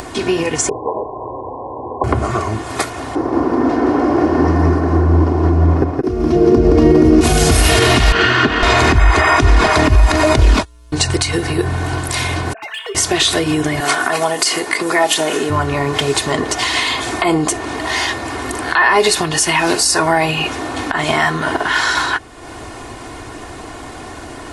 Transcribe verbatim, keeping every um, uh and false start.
Diversi. Wow. To the two of you, especially you, Layla, I wanted to congratulate you on your engagement, and I, I just wanted to say how sorry I am. Uh,